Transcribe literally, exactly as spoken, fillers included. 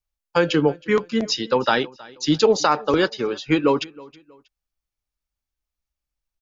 向住目標堅持到底，始終殺到一條血路出